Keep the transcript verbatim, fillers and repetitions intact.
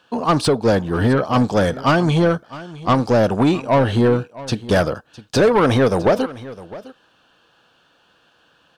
I'm so glad you're here. I'm glad I'm here. I'm glad we are here together. Today we're going to hear the weather.